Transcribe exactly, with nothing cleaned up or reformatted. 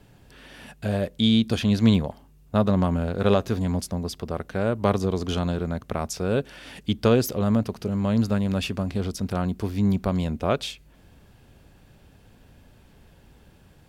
I to się nie zmieniło. Nadal mamy relatywnie mocną gospodarkę, bardzo rozgrzany rynek pracy i to jest element, o którym moim zdaniem nasi bankierzy centralni powinni pamiętać.